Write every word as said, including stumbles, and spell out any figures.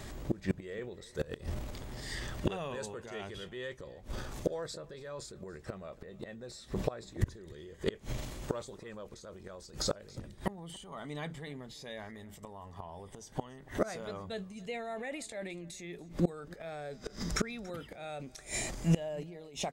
would you be able to stay with oh, this particular gosh. vehicle, or something else that were to come up? And, and this applies to you too, Lee. If, if Russell came up with something else exciting. And, oh, well, sure. I mean, I'd pretty much say I'm in for the long haul at this point. Right, so. but, but they're already starting to work, uh, pre-work um, the yearly Shaka